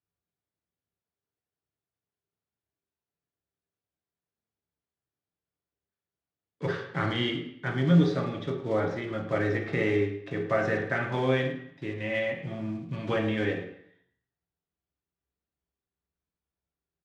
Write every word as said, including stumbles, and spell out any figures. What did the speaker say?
Uf, a mí, a mí me gusta mucho Cubarsí, me parece que, que para ser tan joven tiene un, un buen nivel.